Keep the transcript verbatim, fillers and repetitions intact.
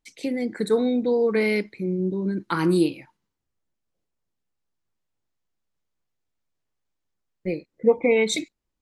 치킨은 그 정도의 빈도는 아니에요. 네. 그렇게 쉽,